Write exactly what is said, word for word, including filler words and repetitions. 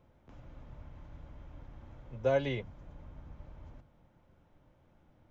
дали